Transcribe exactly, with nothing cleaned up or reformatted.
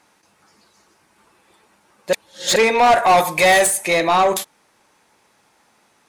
The streamer of gas came out.